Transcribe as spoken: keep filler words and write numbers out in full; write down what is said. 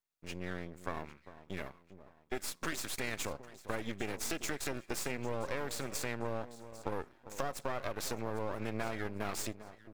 engineering from, you know, it's pretty substantial, right? You've been at Citrix at the same role, Ericsson at the same role, or ThoughtSpot at a similar role, and then now you're now seeing